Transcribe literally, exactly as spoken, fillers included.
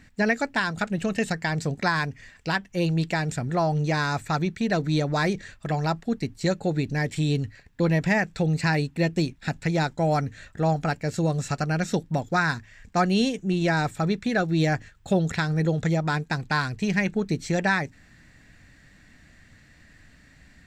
อย่างไรก็ตามครับในช่วงเทศกาลสงกรานต์รัฐเองมีการสำรองยาฟาวิพิราเวียไว้รองรับผู้ติดเชื้อโควิด สิบเก้า โดยนายแพทย์ธงชัยกิรติหัตถยากรรองปลัดกระทรวงสาธารณสุขบอกว่าตอนนี้มียาฟาวิพิราเวียคงคลังในโรงพยาบาลต่างๆที่ให้ผู้ติดเชื้อได้